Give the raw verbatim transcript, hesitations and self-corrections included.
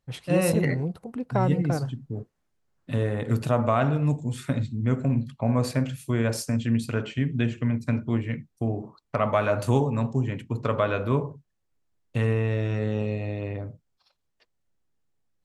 Acho que ia ser É, é- muito complicado, e hein, é isso, cara? tipo, é, eu trabalho no curso, meu, como como eu sempre fui assistente administrativo, desde que eu me entendo por, gen- por trabalhador, não por gente, por trabalhador, é,